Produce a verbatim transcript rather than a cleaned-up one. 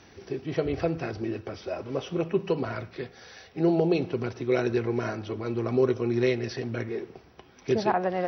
diciamo i fantasmi del passato, ma soprattutto Mark, in un momento particolare del romanzo, quando l'amore con Irene sembra che, che, se,